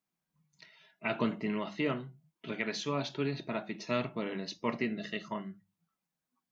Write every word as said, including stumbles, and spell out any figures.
A continuación, regresó a Asturias para fichar por el Sporting de Gijón.